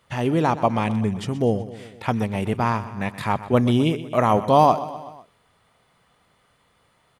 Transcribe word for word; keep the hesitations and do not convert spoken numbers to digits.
ใช้เวลาประมาณหนึ่งชั่วโมงทำยังไงได้บ้างนะครับวันนี้เราก็